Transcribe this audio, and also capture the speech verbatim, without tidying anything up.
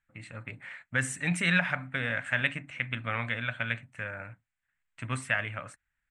مفيش اوكي. بس انت ايه اللي حب خلاكي تحبي البرمجة؟ ايه اللي خلاكي ت- تبصي عليها اصلا؟